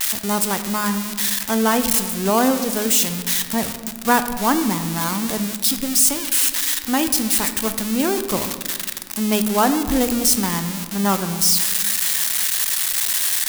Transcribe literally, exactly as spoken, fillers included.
That love like mine, a life of loyal devotion, might wrap one man round and keep him safe, might in fact work a miracle, and make one polygamous man monogamous.